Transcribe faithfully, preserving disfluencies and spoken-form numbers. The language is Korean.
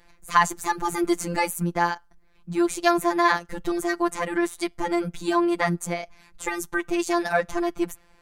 사십삼 퍼센트 증가했습니다. 뉴욕시경 산하 교통사고 자료를 수집하는 비영리 단체 Transportation Alternatives